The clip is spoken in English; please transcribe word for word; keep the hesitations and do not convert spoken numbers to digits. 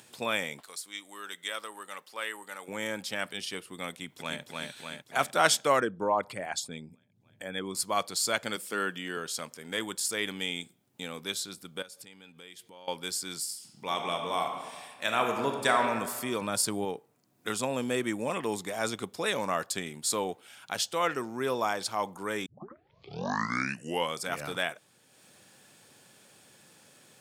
playing, because we, we're together, we're going to play, we're going to win championships, we're going to keep playing, playing, playing. After I started broadcasting, and it was about the second or third year or something, they would say to me, you know, this is the best team in baseball, this is blah, blah, blah. And I would look down on the field, and I said, well, there's only maybe one of those guys that could play on our team. So I started to realize how great it was after yeah. that.